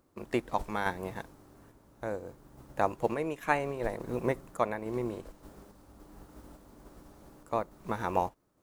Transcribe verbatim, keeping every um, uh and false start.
ติดออกมาอย่างเงี้ยฮะเออแต่ผมไม่มีไข้ไม่มีอะไรคือไม่ก่อนหน้านี้ไม่มีก็มาหาหมอ